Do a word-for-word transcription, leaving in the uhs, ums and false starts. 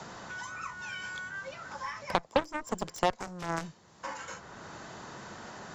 как пользоваться дегтярным мылом